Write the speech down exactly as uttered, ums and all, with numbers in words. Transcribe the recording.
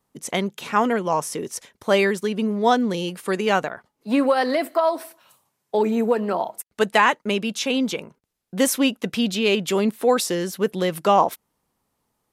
and counter lawsuits, players leaving one league for the other. You were Live Golf or you were not. But that may be changing. This week, the P G A joined forces with Live Golf.